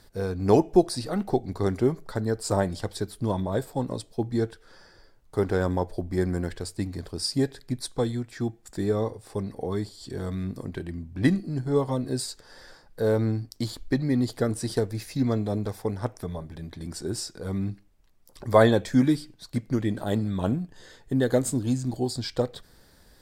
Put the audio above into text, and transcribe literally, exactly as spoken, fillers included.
äh, Notebook sich angucken könnte. Kann jetzt sein. Ich habe es jetzt nur am iPhone ausprobiert. Könnt ihr ja mal probieren, wenn euch das Ding interessiert. Gibt es bei YouTube. Wer von euch ähm, unter den blinden Hörern ist. Ähm, ich bin mir nicht ganz sicher, wie viel man dann davon hat, wenn man blindlings ist. Ähm, weil natürlich, es gibt nur den einen Mann in der ganzen riesengroßen Stadt.